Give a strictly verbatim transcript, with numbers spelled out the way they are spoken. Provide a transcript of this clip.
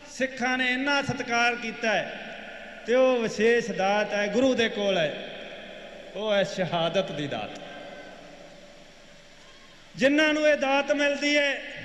सिखां ने इन्ना सत्कार किया है तो वह विशेष दात है गुरु दे कोल है, वो है शहादत दी दात। जिन्हां नूं ये दात मिलती है